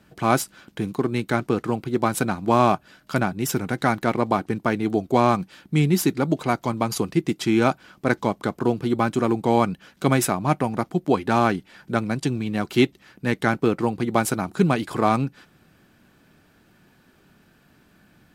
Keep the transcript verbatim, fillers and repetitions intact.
plus ถึงกรณีการเปิดโรงพยาบาลสนามว่าขณะนี้สถานการณ์การระบาดเป็นไปในวงกว้างมีนิสิตและบุคลากรบางส่วนที่ติดเชื้อประกอบกับโรงพยาบาลจุฬาลงกรณ์ก็ไม่สามารถรองรับผู้ป่วยได้ดังนั้นจึงมีแนวคิดในการเปิดโรงพยาบาลสนามขึ้นมาอีกครั้ง